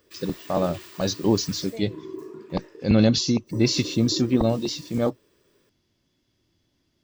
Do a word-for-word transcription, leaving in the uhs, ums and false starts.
ele fala mais grosso, não sei o quê. Eu não lembro se desse filme, se o vilão desse filme é o